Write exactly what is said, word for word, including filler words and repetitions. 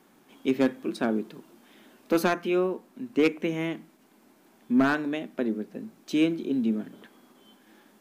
इफेक्टफुल साबित हो। तो साथियों देखते हैं मांग में परिवर्तन, चेंज इन डिमांड।